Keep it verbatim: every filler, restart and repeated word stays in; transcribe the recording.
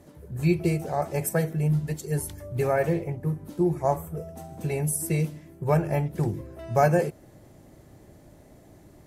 we take a X Y plane which is divided into two half planes, say one and two. By the